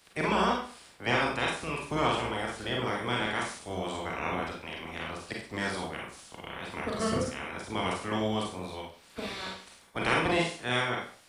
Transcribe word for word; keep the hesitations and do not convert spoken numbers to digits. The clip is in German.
immer währenddessen, früher schon mein ganzes Leben lang, immer in der Gastro so gearbeitet nebenher. Das liegt mir so ganz so. Ich mag das ganz gerne. Da ist immer was los und so. Und dann bin ich äh,